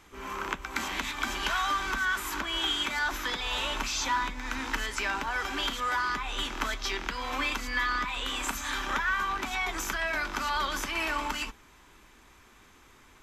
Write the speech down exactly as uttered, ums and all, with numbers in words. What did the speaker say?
You're my sweet affliction, 'cause you hurt me right, but you do it nice. Round in circles, here we go.